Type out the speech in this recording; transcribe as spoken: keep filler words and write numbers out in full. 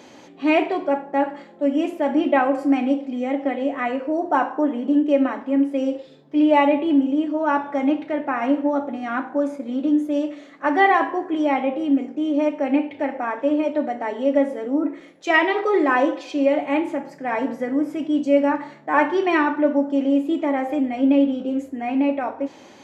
है तो कब तक। तो ये सभी डाउट्स मैंने क्लियर करे। आई होप आपको रीडिंग के माध्यम से क्लियरिटी मिली हो, आप कनेक्ट कर पाए हो अपने आप को इस रीडिंग से। अगर आपको क्लियरिटी मिलती है, कनेक्ट कर पाते हैं तो बताइएगा ज़रूर। चैनल को लाइक, शेयर एंड सब्सक्राइब ज़रूर से कीजिएगा ताकि मैं आप लोगों के लिए इसी तरह से नई नई रीडिंग्स, नए नए टॉपिक